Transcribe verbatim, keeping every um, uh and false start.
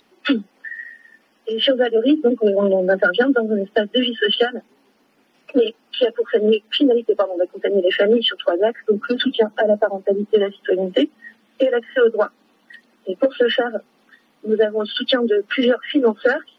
Et sur Valoris, donc, on, on intervient dans un espace de vie sociale, mais qui a pour finalité pardon, d'accompagner les familles sur trois axes, donc le soutien à la parentalité, la citoyenneté et l'accès aux droits. Et pour ce faire, nous avons le soutien de plusieurs financeurs qui